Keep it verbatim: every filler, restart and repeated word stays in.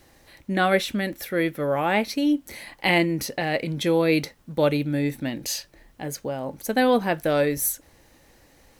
nourishment through variety, and uh, enjoyed body movement as well. So they all have those.